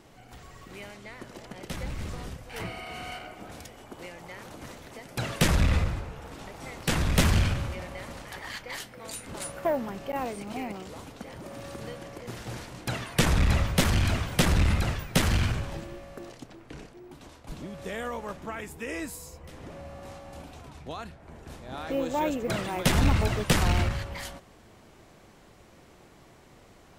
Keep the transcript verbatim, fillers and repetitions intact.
We are now at Death Bomb Field. We are now at Death Bomb Field. Attention. We are now at Death Bomb Field. Oh my god, I know. Lockdown limited. You dare overprice this? What? Yeah, I Dude, was why just are you gonna ride? I'm a hopeless guy.